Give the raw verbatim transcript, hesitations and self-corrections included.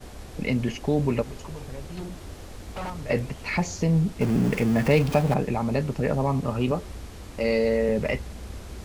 والاندوسكوب واللابروسكوب والحاجات دي، طبعا بقت بتحسن النتائج بتاعت العمليات بطريقه طبعا رهيبه. آه، بقت